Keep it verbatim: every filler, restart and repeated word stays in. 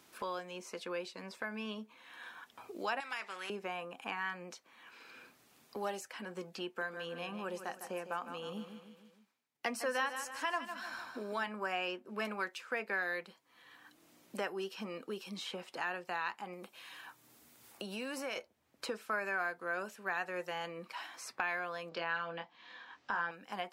full in these situations for me. What am I believing, and what is kind of the deeper meaning? What does that say about me? And so that's kind of one way when we're triggered that we can we can shift out of that and use it to further our growth rather than spiraling down. Um, and a